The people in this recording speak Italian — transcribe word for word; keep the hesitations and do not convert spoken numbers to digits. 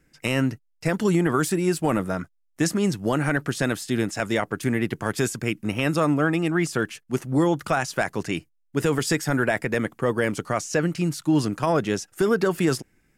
And Temple University is one of them. This means one hundred percent of students have the opportunity to participate in hands-on learning and research with world-class faculty. With over six hundred academic programs across seventeen schools and colleges, Philadelphia's